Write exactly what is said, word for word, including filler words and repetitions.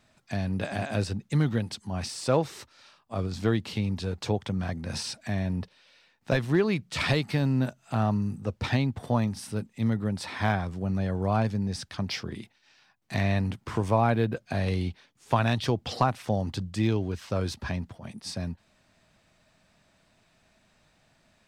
And as an immigrant myself, I was very keen to talk to Magnus, and they've really taken um, the pain points that immigrants have when they arrive in this country and provided a financial platform to deal with those pain points. And